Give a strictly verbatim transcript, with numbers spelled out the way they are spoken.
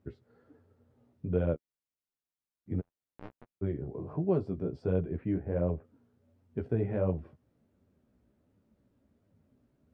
that, you know, the, who was it that said if you have, if they have